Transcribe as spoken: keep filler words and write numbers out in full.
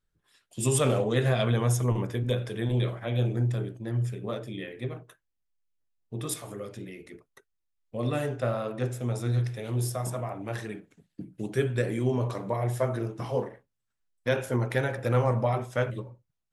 خصوصا اولها قبل مثلا ما تبدا تريننج او حاجه، ان انت بتنام في الوقت اللي يعجبك وتصحى في الوقت اللي يعجبك. والله انت جت في مزاجك تنام الساعه سبعة المغرب وتبدا يومك اربعة الفجر، انت حر. جت في مكانك تنام اربعة الفجر